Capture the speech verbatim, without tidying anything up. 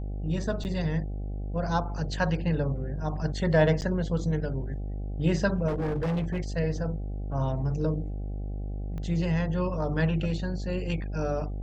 ये सब चीज़ें हैं और आप अच्छा दिखने लगोगे, आप अच्छे डायरेक्शन में सोचने लगोगे। ये सब बेनिफिट्स है, ये सब अ, मतलब चीज़ें हैं जो मेडिटेशन से एक अ,